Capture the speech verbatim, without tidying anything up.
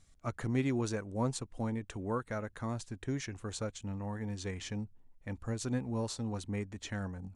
A committee was at once appointed to work out a constitution for such an organization, and President Wilson was made the chairman.